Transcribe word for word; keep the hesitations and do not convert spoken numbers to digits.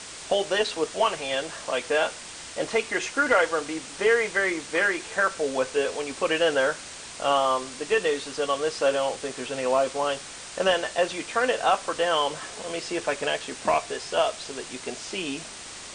hold this with one hand like that, and take your screwdriver and be very, very, very careful with it when you put it in there. Um, the good news is that on this side I don't think there's any live line. And then as you turn it up or down, let me see if I can actually prop this up so that you can see